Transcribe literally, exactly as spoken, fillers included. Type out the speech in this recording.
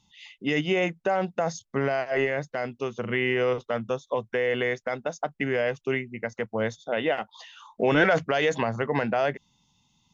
Y allí hay tantas playas, tantos ríos, tantos hoteles, tantas actividades turísticas que puedes hacer allá. Una de las playas más recomendadas